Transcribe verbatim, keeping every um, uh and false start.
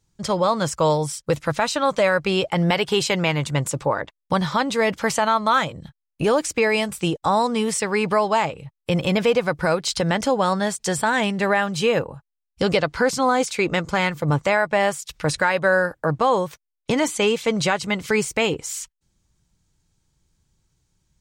mental wellness goals with professional therapy and medication management support. one hundred percent online. You'll experience the all-new Cerebral Way, an innovative approach to mental wellness designed around you. You'll get a personalized treatment plan from a therapist, prescriber, or both in a safe and judgment-free space.